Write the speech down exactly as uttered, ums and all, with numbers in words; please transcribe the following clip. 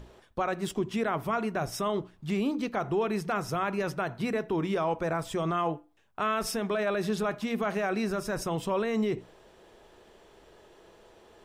para discutir a validação de indicadores das áreas da diretoria operacional. A Assembleia Legislativa realiza a sessão solene